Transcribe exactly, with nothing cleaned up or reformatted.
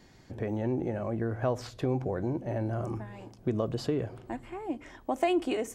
Opinion, you know, your health's too important, and um, right. we'd love to see you. Okay. Well, thank you.